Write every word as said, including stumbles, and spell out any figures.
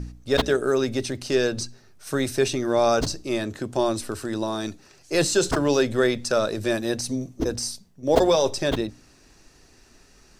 Get there early, get your kids free fishing rods and coupons for free line. It's just a really great uh, event. It's it's more well attended.